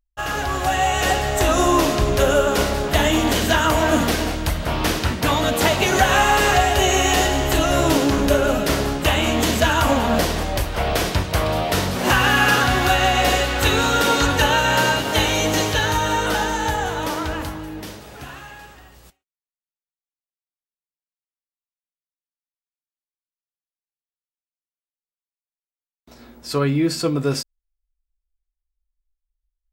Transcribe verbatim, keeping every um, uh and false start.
So I used some of this